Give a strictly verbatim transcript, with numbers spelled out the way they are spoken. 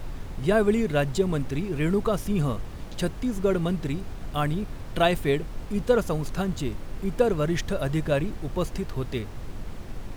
यावेळी राज्यमंत्री रेणुका सिंह, छत्तीसगड मंत्री आणि ट्रायफेड इतर संस्थांचे इतर वरिष्ठ अधिकारी उपस्थित होते.